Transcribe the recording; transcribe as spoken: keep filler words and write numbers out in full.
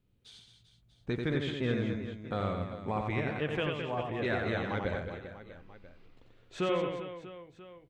They finished in uh, Lafayette. It finished in Lafayette. Yeah, yeah, yeah, my bad. So, so, so,